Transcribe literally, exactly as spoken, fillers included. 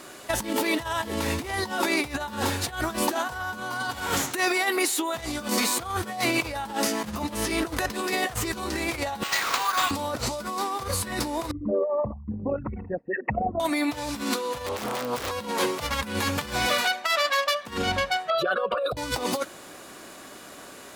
Sin final y en la vida ya no estás. Te vi en mis sueños y sonreías como si nunca te hubiera sido un día. Te juro amor por un segundo, volviste a ser todo mi mundo. Ya no pregunto por